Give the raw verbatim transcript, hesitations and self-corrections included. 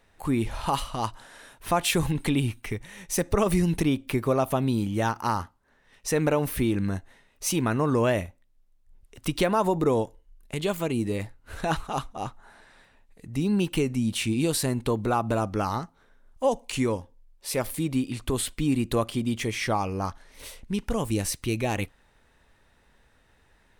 Qui, haha, faccio un click. Se provi un trick con la famiglia, ah, sembra un film. Sì, ma non lo è. Ti chiamavo bro, e già fa ride. Dimmi che dici, io sento bla bla bla. Occhio, se affidi il tuo spirito a chi dice scialla. Mi provi a spiegare